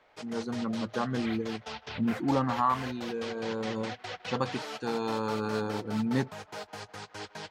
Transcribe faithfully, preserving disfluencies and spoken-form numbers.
لازم لما تعمل لما تقول انا هعمل شبكة نت